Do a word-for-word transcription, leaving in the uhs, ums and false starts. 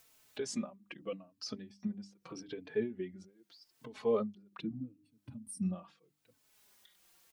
Dessen Amt übernahm zunächst Ministerpräsident Hellwege selbst, bevor er im September Richard Tantzen nachfolgte.